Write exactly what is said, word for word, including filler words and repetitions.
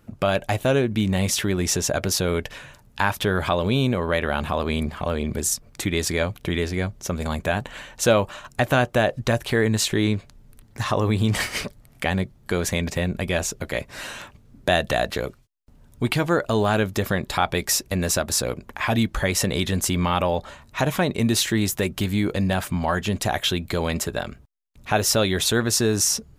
But I thought it would be nice to release this episode after Halloween or right around Halloween. Halloween was two days ago, three days ago, something like that. So I thought that death care industry, Halloween kind of goes hand in hand, I guess. Okay, bad dad joke. We cover a lot of different topics in this episode. How do you price an agency model? How to find industries that give you enough margin to actually go into them? How to sell your services?